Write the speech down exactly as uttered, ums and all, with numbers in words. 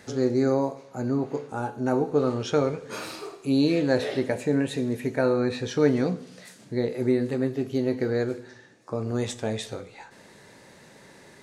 le dio a Nabucodonosor y la explicación, el significado de ese sueño, que evidentemente tiene que ver con nuestra historia.